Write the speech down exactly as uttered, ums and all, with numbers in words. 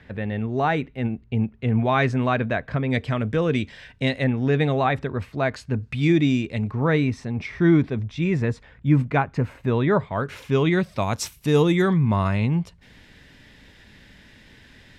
And in light, in, in, in wise in light of that coming accountability and, and living a life that reflects the beauty and grace and truth of Jesus, you've got to fill your heart, fill your thoughts, fill your mind